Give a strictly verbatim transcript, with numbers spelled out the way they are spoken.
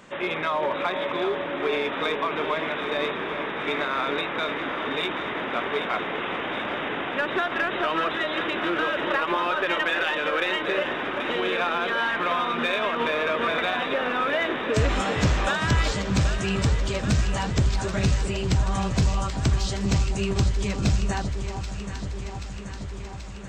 In our high school, we play on the Wednesday in a little league that we have. Nosotros somos del Instituto Ramón Otero Pedrallo de Ourense. We are from the Otero Pedrallo de Ourense. Baby, give me that crazy walk, walk, baby, give me that.